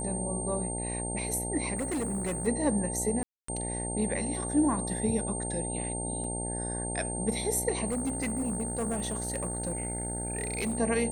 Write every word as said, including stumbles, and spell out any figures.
جدًا والله، باحس إن الحاجات اللي بنجددها بنفسنا بيبقى ليها قيمة عاطفية أكتر يعني. أ بتحس الحاجات دي بتدّي للبيت طابع شخصي أكتر، أنت رأيك